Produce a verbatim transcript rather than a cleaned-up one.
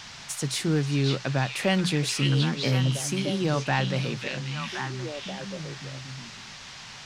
It's the two of you about trends you're seeing in C E O bad behavior.